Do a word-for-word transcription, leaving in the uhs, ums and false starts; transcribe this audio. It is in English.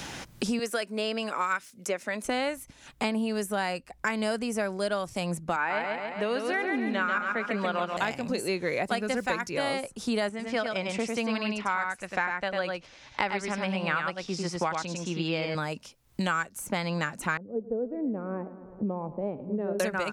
he was like naming off differences, and he was like, I know these are little things, but those, those are, are not freaking little things. I completely agree. I think like those are big deals. Like the fact that he doesn't, doesn't feel, feel interesting, interesting when he talks, the fact that like every, every time they hang out, like he's just watching T V and like not spending that time. Like those are not small things. No, they're, they're big